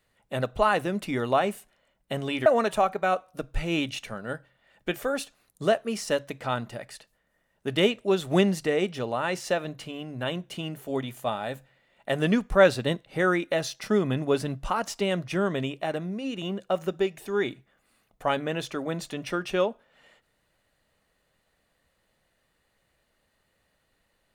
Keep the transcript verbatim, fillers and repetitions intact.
and apply them to your life and leadership. I want to talk about the page turner, but first, let me set the context. The date was Wednesday, July seventeenth, nineteen forty-five, and the new president, Harry S. Truman, was in Potsdam, Germany at a meeting of the Big Three. Prime Minister Winston Churchill,